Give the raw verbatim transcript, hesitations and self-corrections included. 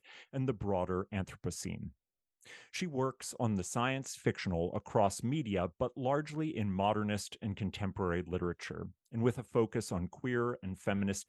and the broader Anthropocene. She works on the science fictional across media, but largely in modernist and contemporary literature, and with a focus on queer and feminist